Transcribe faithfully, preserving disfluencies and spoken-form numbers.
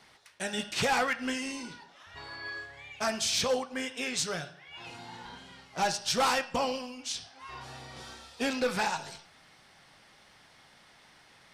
And he carried me and showed me Israel as dry bones in the valley.